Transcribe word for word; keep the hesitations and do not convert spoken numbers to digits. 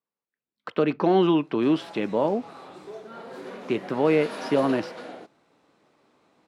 ktorí konzultujú s tebou tie tvoje silné